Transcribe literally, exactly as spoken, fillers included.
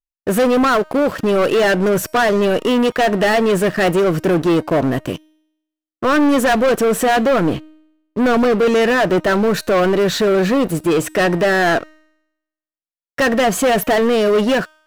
занимал кухню и одну спальню и никогда не заходил в другие комнаты. Он не заботился о доме, но мы были рады тому, что он решил жить здесь, когда... Когда все остальные уехали,